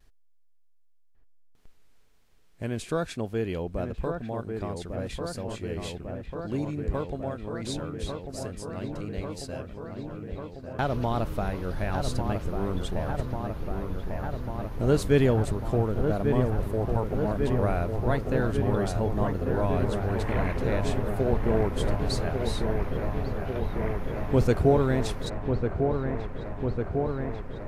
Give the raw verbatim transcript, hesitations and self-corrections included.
An instructional video by the Purple Martin Conservation Association, leading Purple Martin research since nineteen eighty-seven. How to modify your house to make the rooms larger. Now this video was recorded about a month before Purple Martin's arrived. Right there is where he's holding onto the rods, where he's going to attach four gourds to this house. With a quarter inch, with a quarter inch, with a quarter inch.